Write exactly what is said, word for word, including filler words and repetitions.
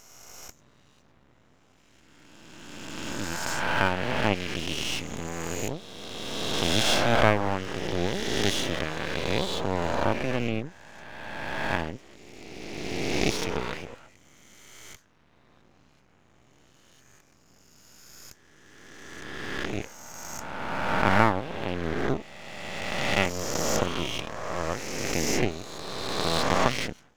I want to listen so I'll give a name and listen over here. Yeah. Now I know and you can see the function.